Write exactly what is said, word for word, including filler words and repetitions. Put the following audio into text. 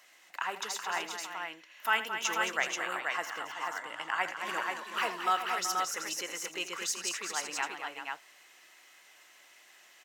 I just find, I just find finding joy right now has been has been, and I, you know, I, I love Christmas, and we did this big Christmas tree lighting out.